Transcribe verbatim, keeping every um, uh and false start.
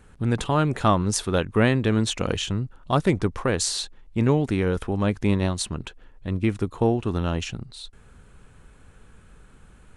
When the time comes for that grand demonstration, I think the press in all the earth will make the announcement and give the call to the nations.